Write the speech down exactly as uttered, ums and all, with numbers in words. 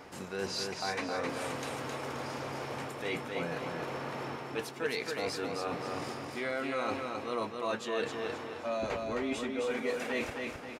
this, this kind, kind of fake plant. It's pretty it's expensive pretty though. If you're on a little budget, uh, where you should go to get fake, fake, fake